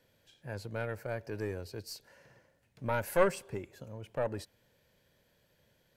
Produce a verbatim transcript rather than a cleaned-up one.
As a matter of fact, it is. It's my first piece. I was probably